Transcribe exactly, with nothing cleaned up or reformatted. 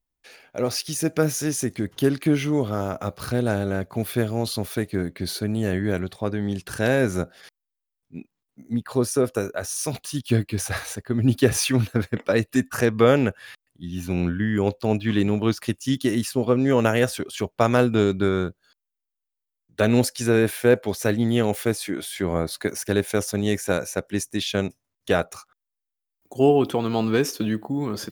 Alors ce qui s'est passé, c'est que quelques jours a après la la conférence en fait que que Sony a eu à l'E3 deux mille treize, M Microsoft a a senti que que sa sa communication n'avait pas été très bonne. Ils ont lu, entendu les nombreuses critiques et ils sont revenus en arrière sur sur pas mal de de d'annonces qu'ils avaient fait pour s'aligner en fait sur sur, heu, ce que ce qu'allait faire Sony avec sa sa PlayStation 4. Gros retournement de veste du coup, heu, c'est